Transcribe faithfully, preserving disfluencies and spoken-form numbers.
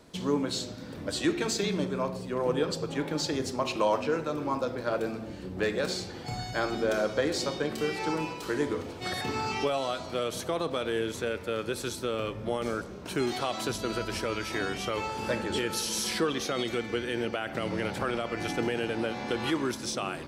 This room is, as you can see, maybe not your audience, but you can see it's much larger than the one that we had in Vegas. And uh, bass, I think we're doing pretty good. Well, uh, the scuttlebutt is that uh, this is the one or two top systems at the show this year. So Thank you, sir. It's surely sounding good, but in the background we're going to turn it up in just a minute and let the viewers decide.